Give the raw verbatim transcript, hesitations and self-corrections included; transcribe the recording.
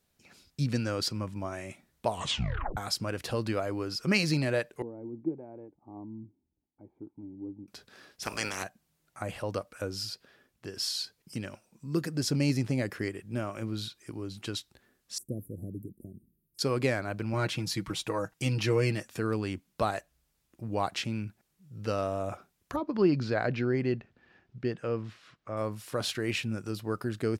even though some of my boss might have told you I was amazing at it or I was good at it, um, I certainly wasn't something that I held up as this, you know, look at this amazing thing I created. No, it was, it was just stuff that had to get done. So again, I've been watching Superstore, enjoying it thoroughly, but watching the probably exaggerated bit of, of frustration that those workers go